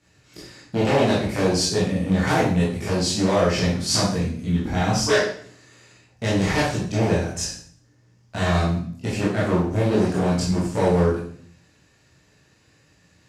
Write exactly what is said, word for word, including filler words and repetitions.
You're doing that because, and you're hiding it because you are ashamed of something in your past. Right. And you have to do that um, if you're ever really going to move forward